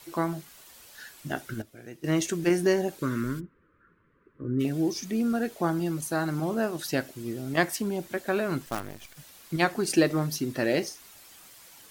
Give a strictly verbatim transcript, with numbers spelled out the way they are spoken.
реклама. Да, направете нещо без да е реклама. Не е лошо да има реклами, ама сега не мога да е във всяко видео. Някакси ми е прекалено това нещо. Някой следвам с интерес,